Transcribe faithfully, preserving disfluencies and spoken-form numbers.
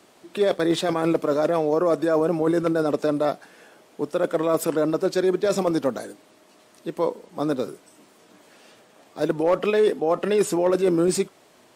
പുതുക്കിയ പരീക്ഷാ മാനദണ്ഡ പ്രകാരം ഓരോ അധ്യാപകനും മൂല്യം തന്നെ നടത്തേണ്ട ഉത്തരക്കടലാസുകളുടെ എണ്ണത്തിൽ ചെറിയ വ്യത്യാസം വന്നിട്ടുണ്ടായിരുന്നു. ഇപ്പോൾ വന്നിട്ടത് അതിൽ ബോട്ടണി ബോട്ടണി സുവോളജി മ്യൂസിക്